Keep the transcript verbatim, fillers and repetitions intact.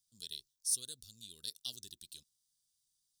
വരെ സ്വരഭംഗിയോടെ അവതരിപ്പിക്കും.